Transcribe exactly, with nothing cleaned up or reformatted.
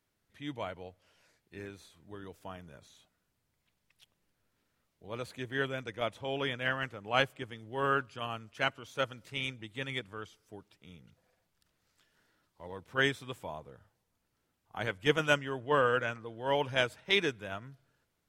Pew Bible is where you'll find this. Well, let us give ear then to God's holy, inerrant, and life-giving word, John chapter seventeen, beginning at verse fourteen. Our Lord prays to the Father, I have given them your word, and the world has hated them,